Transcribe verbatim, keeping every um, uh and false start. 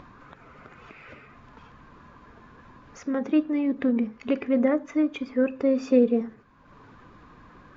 смотреть на ютубе ликвидация четвертая серия